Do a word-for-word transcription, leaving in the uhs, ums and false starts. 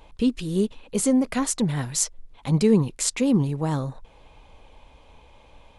P P is in the Custom House and doing extremely well.